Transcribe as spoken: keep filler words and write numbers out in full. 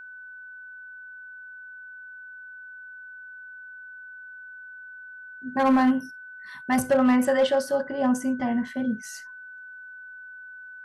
Pelo menos, mas pelo menos você deixou a sua criança interna feliz.